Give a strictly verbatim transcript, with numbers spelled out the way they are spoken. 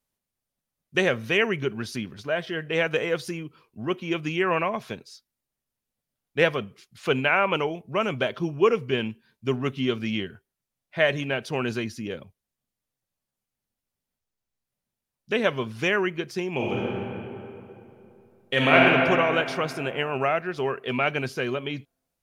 They have very good receivers. Last year, they had the A F C Rookie of the Year on offense. They have a phenomenal running back who would have been the Rookie of the Year had he not torn his A C L. They have a very good team over there. Am I going to put all that trust into Aaron Rodgers, or am I going to say, let me